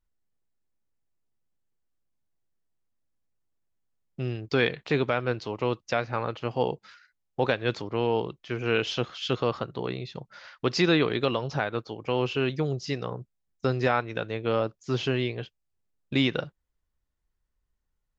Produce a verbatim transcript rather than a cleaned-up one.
嗯，对，这个版本诅咒加强了之后，我感觉诅咒就是适适合很多英雄。我记得有一个冷彩的诅咒是用技能增加你的那个自适应力的。